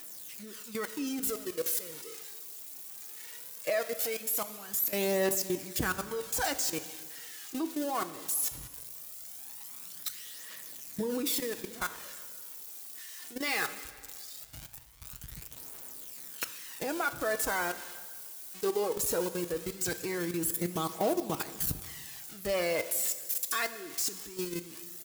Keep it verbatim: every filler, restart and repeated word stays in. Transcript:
You, you're easily offended. Everything someone says, you, you kind of a little touchy. Lukewarmness. When we should be hot. Now, in my prayer time, the Lord was telling me that these are areas in my own life that I need to be